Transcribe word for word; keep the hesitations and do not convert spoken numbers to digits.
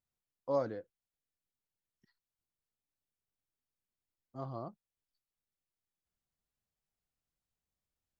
Olha, aham.